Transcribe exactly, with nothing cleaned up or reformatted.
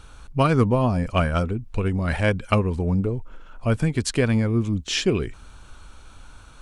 "By the by," I added, putting my head out of the window, "I think it's getting a little chilly."